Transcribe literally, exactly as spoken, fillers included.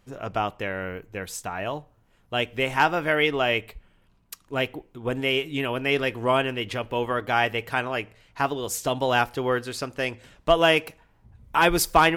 about their their style. Like they have a very like like when they you know when they like run and they jump over a guy, they kind of like have a little stumble afterwards or something. But like I was fine